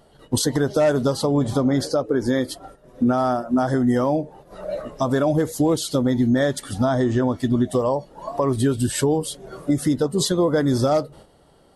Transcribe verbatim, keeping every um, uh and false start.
O secretário da Saúde também está presente na, na reunião. Haverá um reforço também de médicos na região aqui do litoral para os dias dos shows. Enfim, está tudo sendo organizado